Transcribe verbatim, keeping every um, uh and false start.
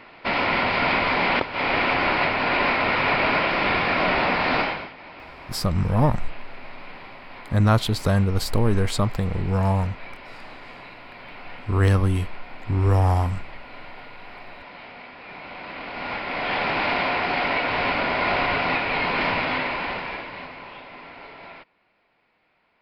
There's something wrong. And that's just the end of the story. There's something wrong. Really wrong.